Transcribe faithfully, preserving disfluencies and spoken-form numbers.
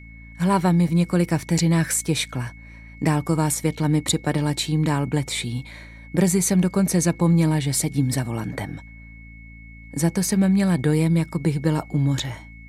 Hlava mi v několika vteřinách stěžkla. Dálková světla mi připadala čím dál bledší. Brzy jsem dokonce zapomněla, že sedím za volantem. Za to jsem měla dojem, jako bych byla u moře.